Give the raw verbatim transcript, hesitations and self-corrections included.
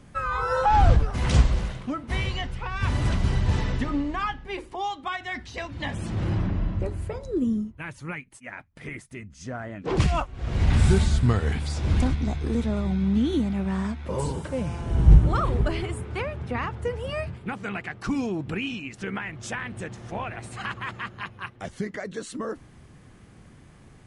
We're being attacked! Do not be fooled by their cuteness! They're friendly. That's right, ya pasted giant. Oh. The Smurfs. Don't let little old me interrupt. Okay. Whoa, is there a draft in here? Nothing like a cool breeze through my enchanted forest. I think I just smurfed.